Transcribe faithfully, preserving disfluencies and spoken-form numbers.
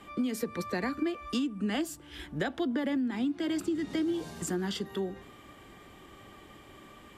Ние се постарахме и днес да подберем най-интересните теми за нашето